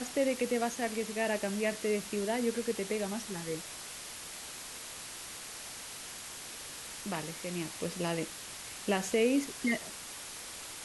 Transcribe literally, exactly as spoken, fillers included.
de que te vas a arriesgar a cambiarte de ciudad, yo creo que te pega más la D. Vale, genial, pues la D. La seis